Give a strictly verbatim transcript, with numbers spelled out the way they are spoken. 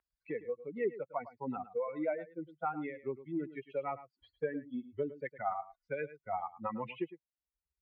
To nie jest za państwo NATO, ale ja jestem w stanie rozwinąć jeszcze raz wstęgi w L C K, C S K, na moście